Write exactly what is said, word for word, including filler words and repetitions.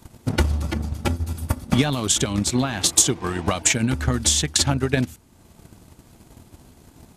Yellowstone's last supereruption occurred six hundred